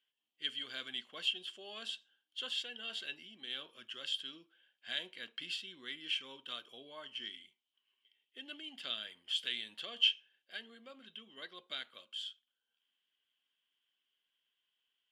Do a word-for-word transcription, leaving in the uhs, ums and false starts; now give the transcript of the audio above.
If you have any questions for us, just send us an email addressed to hank at p c radio show dot org. In the meantime, stay in touch and remember to do regular backups.